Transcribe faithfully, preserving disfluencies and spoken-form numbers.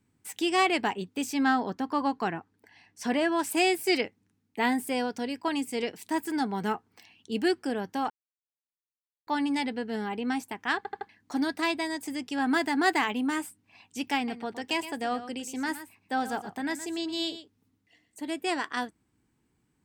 隙があれば言ってしまう男心、それを制する、男性を虜にするふたつのもの、胃袋と参考になる部分はありましたか？この対談の続きはまだまだあります。次回のポッドキャストでお送りします。どうぞお楽しみに。それでは会う